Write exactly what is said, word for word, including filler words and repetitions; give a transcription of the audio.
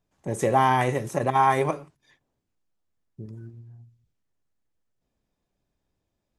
แต่เสียดายเห็นเสียดายเพราะอืม